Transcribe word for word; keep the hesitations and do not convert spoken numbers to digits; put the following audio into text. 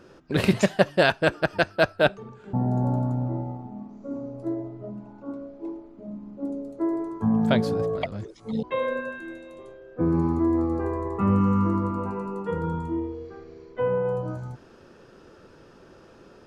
Thanks for this, by the way.